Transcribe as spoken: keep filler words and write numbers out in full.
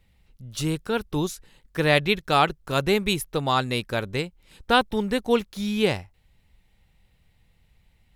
जेकर तुस credit card कदें बी इस्तेमाल नेईं करदे तां तुं'दे कोल की ऐ?